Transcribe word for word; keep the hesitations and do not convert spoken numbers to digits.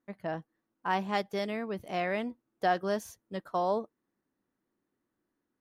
America. I had dinner with Aaron, Douglas, Nicole.